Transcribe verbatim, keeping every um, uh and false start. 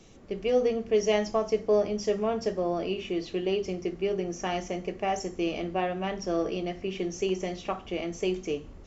The building presents multiple insurmountable issues relating to building size and capacity, environmental inefficiencies, and structure and safety.